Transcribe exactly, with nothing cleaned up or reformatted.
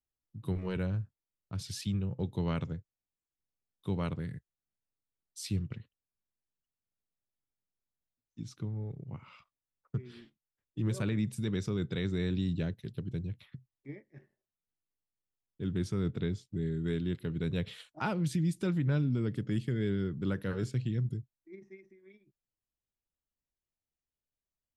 como era asesino o cobarde. Cobarde siempre. Y es como, wow. Sí. Y me sale edits de beso de tres de él y Jack, el Capitán Jack. ¿Qué? El beso de tres de, de él y el Capitán Jack. Ah, sí viste al final de lo que te dije de, de la cabeza gigante. Sí, sí, sí vi.